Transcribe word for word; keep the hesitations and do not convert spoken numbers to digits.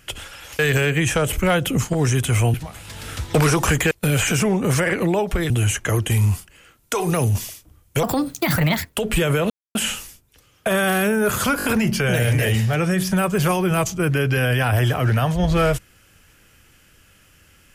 Tegen Richard Spruit, voorzitter van op bezoek gekregen. Seizoen verlopen in de scouting. Tono. Welkom. Ja, goedemiddag. Top jij wel eens? Uh, gelukkig niet. Uh, nee, nee. nee. Maar dat heeft inderdaad, is wel inderdaad de, de, de ja, hele oude naam van onze